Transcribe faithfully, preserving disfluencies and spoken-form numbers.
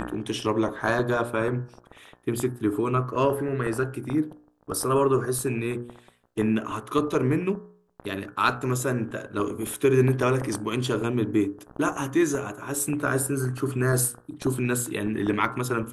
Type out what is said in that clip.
تقوم تشرب لك حاجة، فاهم، تمسك تليفونك. اه في مميزات كتير، بس انا برضو بحس ان ايه، ان هتكتر منه. يعني قعدت مثلا، انت لو افترض ان انت بقالك اسبوعين شغال من البيت، لا هتزهق، هتحس انت عايز تنزل تشوف ناس، تشوف الناس يعني اللي معاك مثلا